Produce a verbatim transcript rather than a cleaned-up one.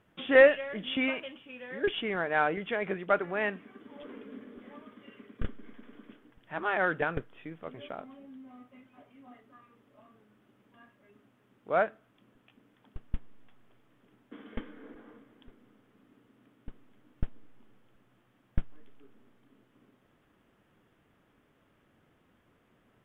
Shit, you're cheating. Cheater. You're cheating right now. You're cheating because you're about to win. How am I already down to two fucking shots? What?